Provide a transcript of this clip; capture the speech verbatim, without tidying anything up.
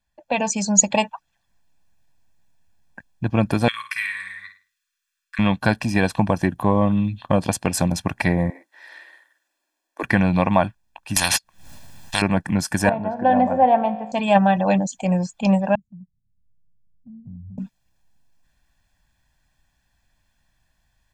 pero sí es un secreto. De pronto es algo que nunca quisieras compartir con, con otras personas porque, porque no es normal, quizás. Pero no, no es que sea, no es Bueno, que no sea malo. necesariamente sería malo. Bueno, si tienes, tienes razón. Ujú.